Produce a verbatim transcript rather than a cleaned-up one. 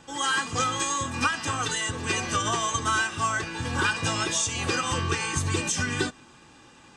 Oh, I love my darling with all of my heart. I thought she would always be true.